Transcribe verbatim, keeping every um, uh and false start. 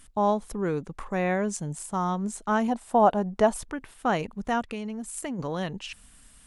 all through the prayers and psalms I had fought a desperate fight without gaining a single inch.